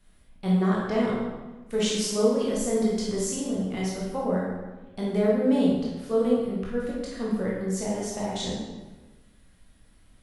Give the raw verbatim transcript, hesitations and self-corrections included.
and not down, for she slowly ascended to the ceiling as before, and there remained, floating in perfect comfort and satisfaction.